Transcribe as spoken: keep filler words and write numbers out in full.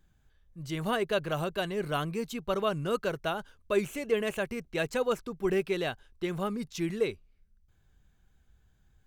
जेव्हा एका ग्राहकाने रांगेची पर्वा न करता पैसे देण्यासाठी त्याच्या वस्तू पुढे केल्या तेव्हा मी चिडले.